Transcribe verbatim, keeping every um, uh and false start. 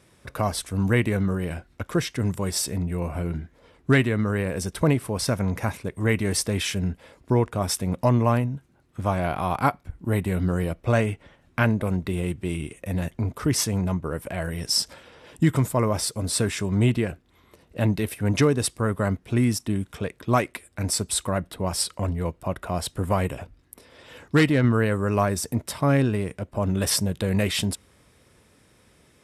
Podcast from Radio Maria, a Christian voice in your home. Radio Maria is a twenty-four seven Catholic radio station broadcasting online via our app, Radio Maria Play, and on D A B in an increasing number of areas. You can follow us on social media. And if you enjoy this program, please do click like and subscribe to us on your podcast provider. Radio Maria relies entirely upon listener donations.